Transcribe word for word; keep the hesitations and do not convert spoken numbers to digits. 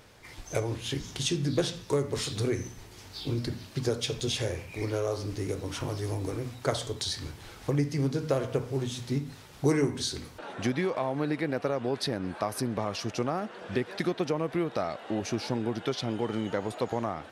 এবং সে কিছু বেশ কয়েক বছর ধরেই উনি তো পিতার ছত্রছায়ায় কুমিল্লা রাজনৈতিক এবং সামাজিক অঙ্গনে কাজ করতেছিলেন, ফলে ইতিমধ্যে তার একটা পরিচিতি গড়ে উঠেছিল। যদিও আওয়ামী লীগের নেতারা বলছেন তাসিম বাহার সূচনা, ব্যক্তিগত জনপ্রিয়তা ও সুসংগঠিত সাংগঠনিক ব্যবস্থাপনা